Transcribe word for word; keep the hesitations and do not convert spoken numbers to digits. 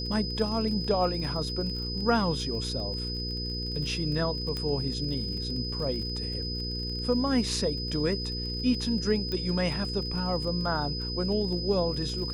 My darling, darling husband, rouse yourself." And she knelt before his knees and prayed to him. "For my sake do it. Eat and drink that you may have the power of a man when all the world is looking